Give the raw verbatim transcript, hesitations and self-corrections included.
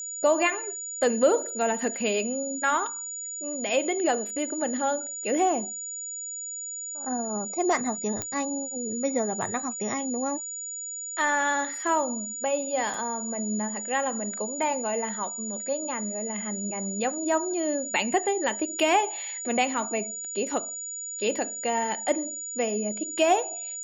cố gắng từng bước gọi là thực hiện nó để đến gần mục tiêu của mình hơn, kiểu thế. Ờ, thế bạn học tiếng Anh, bây giờ là bạn đang học tiếng Anh đúng không? À, không, bây giờ ờ, mình à, thật ra là mình cũng đang gọi là học một cái ngành gọi là hành ngành giống giống như bạn thích ấy, là thiết kế. Mình đang học về kỹ thuật, kỹ thuật à, in về thiết kế.